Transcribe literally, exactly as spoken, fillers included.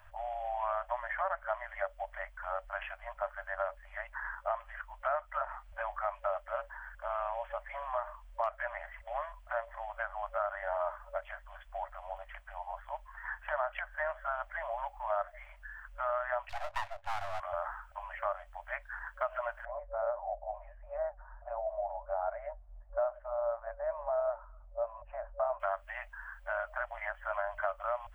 Cu domnișoara Camilia Potec, președinta Federației, am discutat deocamdată o să fim parteneri buni pentru dezvoltarea acestui sport în municipiul nostru și în acest sens primul lucru ar fi i-am cerut domnișoarei Potec ca să ne trimită o comisie de omologare ca să vedem în ce standarde trebuie să ne încadrăm